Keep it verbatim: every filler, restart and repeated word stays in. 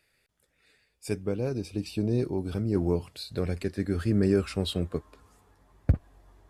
Cette ballade est sélectionnée aux Grammy Awards dans la catégorie meilleure chanson pop.